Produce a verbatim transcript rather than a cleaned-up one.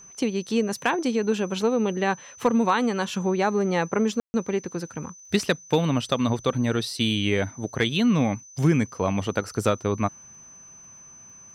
які насправді є дуже важливими для формування нашого уявлення про міжнародну політику, зокрема. Після повномасштабного вторгнення Росії в Україну виникла, можна так сказати, одна